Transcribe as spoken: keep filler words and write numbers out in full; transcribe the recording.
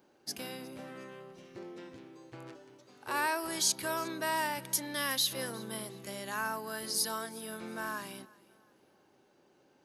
Scared. I wish come back to Nashville meant that I was on your mind.